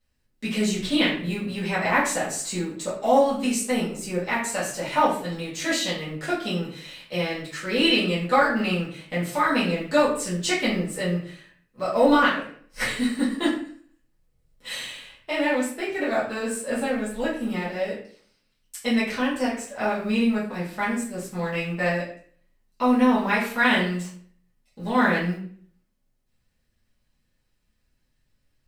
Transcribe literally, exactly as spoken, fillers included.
because you can. You you have access to to all of these things. You have access to health and nutrition and cooking and creating and gardening and farming and goats and chickens and oh my. And I was thinking about this as I was looking at it in the context of meeting with my friends this morning that, oh no, my friend Lauren